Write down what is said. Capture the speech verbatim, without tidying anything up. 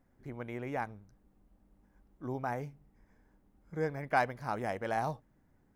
พิมพ์วันนี้หรือยังรู้ไหมเรื่องนั้นกลายเป็นข่าวใหญ่ไปแล้ว